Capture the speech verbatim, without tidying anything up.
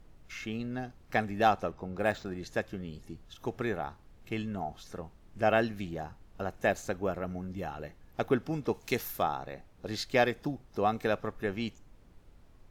Sheen, candidato al Congresso degli Stati Uniti, scoprirà che il nostro darà il via alla terza guerra mondiale. A quel punto che fare? Rischiare tutto, anche la propria vita,